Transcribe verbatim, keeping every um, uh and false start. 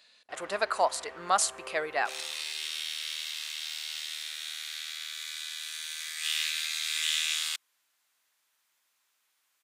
At whatever cost, it must be carried out.